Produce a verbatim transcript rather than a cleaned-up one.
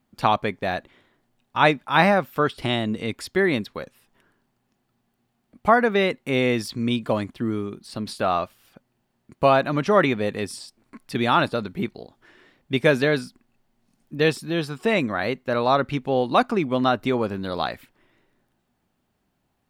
topic that I I have firsthand experience with. Part of it is me going through some stuff, but a majority of it is, to be honest, other people. Because there's there's there's a thing, right, that a lot of people luckily will not deal with in their life.